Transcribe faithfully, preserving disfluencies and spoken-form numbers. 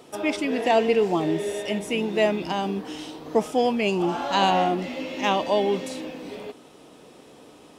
Especially with our little ones and seeing them um, performing um, our old